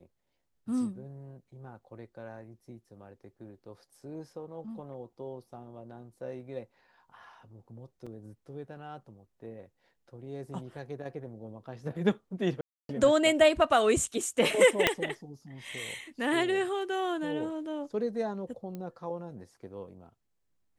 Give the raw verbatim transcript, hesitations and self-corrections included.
自分、うん、今これからいついつ生まれてくると、普通その子のお父さんは何歳ぐらい、うん、ああ僕もっと上、ずっと上だなと思って、とりあえず見かけだけでもごまかしたいと思っている。同年代パパを意識してそうそうそうそうそうなるほどなるほど。それであのこんな顔なんですけど今